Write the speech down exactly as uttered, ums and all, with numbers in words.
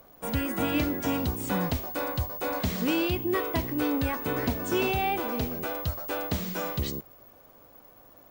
Звезди им тельца, видно, так меня хотели.